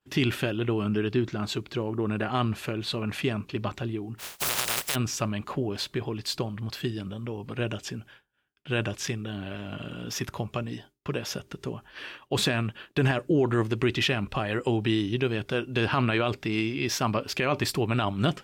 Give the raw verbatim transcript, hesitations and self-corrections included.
tillfälle då under ett utlandsuppdrag då när det anfölls av en fientlig bataljon. Ensam en K S B hållit stånd mot fienden då och räddat sin räddat sin, uh, sitt kompani på det sättet då. Och sen den här Order of the British Empire, O B E, du vet, det, det hamnar ju alltid i samband, ska ju alltid stå med namnet.